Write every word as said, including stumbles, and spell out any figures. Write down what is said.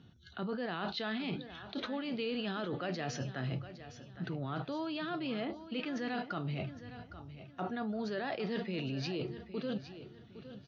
अब अगर आप चाहें तो थोड़ी देर यहाँ रोका जा सकता है। धुआं तो यहाँ भी है लेकिन जरा कम है। अपना मुंह जरा इधर फेर लीजिए, उधर